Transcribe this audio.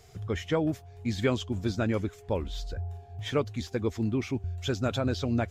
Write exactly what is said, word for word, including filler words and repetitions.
kościołów i związków wyznaniowych w Polsce. Środki z tego funduszu przeznaczane są na